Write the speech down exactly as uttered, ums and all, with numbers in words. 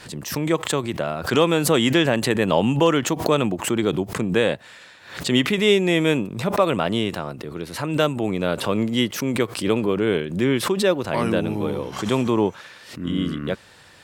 지금 충격적이다. 그러면서 이들 단체에 대한 엄벌을 촉구하는 목소리가 높은데 지금 이 피디님은 협박을 많이 당한대요. 그래서 삼단봉이나 전기 충격기 이런 거를 늘 소지하고 다닌다는 아이고. 거예요. 그 정도로 음. 이 약